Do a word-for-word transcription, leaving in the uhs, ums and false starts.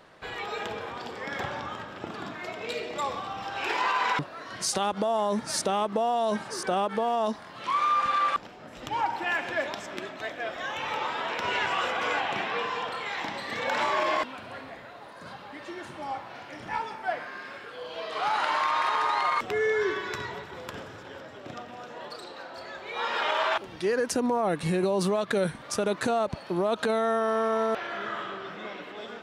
Stop ball, stop ball, stop ball. Get it to Mark. Here goes Rucker to the cup. Rucker.